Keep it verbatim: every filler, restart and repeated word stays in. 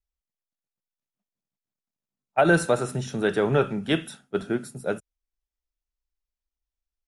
Alles, was es nicht schon seit Jahrhunderten gibt, wird höchstens als